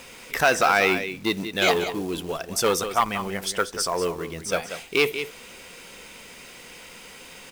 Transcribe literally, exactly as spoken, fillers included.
because I didn't know yeah. who was what. And so I was like, oh man, we're going to have to start this all over again. So if